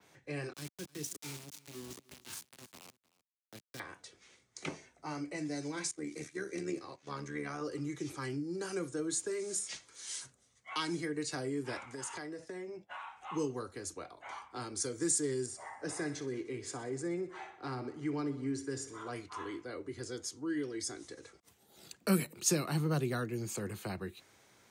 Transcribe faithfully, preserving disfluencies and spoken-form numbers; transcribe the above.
And I put this in like that. Um, and then lastly, if you're in the laundry aisle and you can find none of those things, I'm here to tell you that this kind of thing will work as well. Um, so this is essentially a sizing. Um, you want to use this lightly though, because it's really scented. Okay, so I have about a yard and a third of fabric